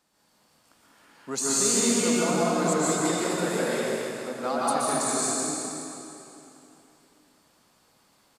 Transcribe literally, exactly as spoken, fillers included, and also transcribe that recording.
Receive the one who is weak in the faith, but not too distant.